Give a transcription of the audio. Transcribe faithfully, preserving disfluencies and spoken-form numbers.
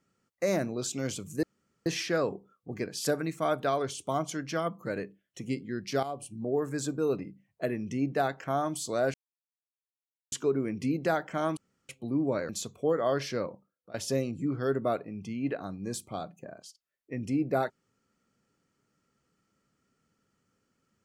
And listeners of this, this show will get a seventy-five dollars sponsored job credit to get your jobs more visibility at Indeed.com slash. Just go to Indeed.com slash Blue Wire and support our show by saying you heard about Indeed on this podcast. Indeed.com